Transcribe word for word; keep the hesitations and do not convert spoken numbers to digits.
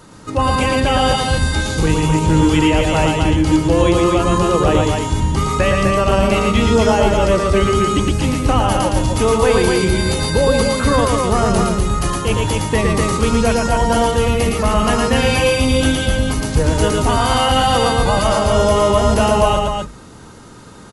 Walking dust, swimming through the outside, you boys run to the right. Then the line and you ride on the street, kicking style, go away, boys cross run. Extend, swing just on the day, from a name. Just the power, power, wonder what.